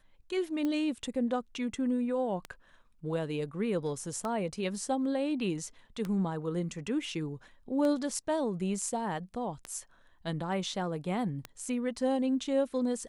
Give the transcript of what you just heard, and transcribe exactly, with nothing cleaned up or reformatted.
Give me leave to conduct you to New York, where the agreeable society of some ladies, to whom I will introduce you, will dispel these sad thoughts, and I shall again see returning cheerfulness